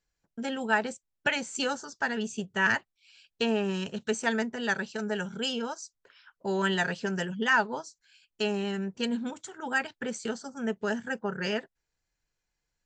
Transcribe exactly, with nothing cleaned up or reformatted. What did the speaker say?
de lugares preciosos para visitar, eh, especialmente en la región de los ríos o en la región de los lagos. Em, tienes muchos lugares preciosos donde puedes recorrer